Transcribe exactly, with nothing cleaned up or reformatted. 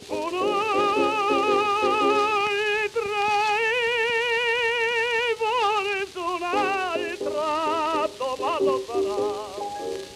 Un'altra e forse un'altra dopo lo sarà.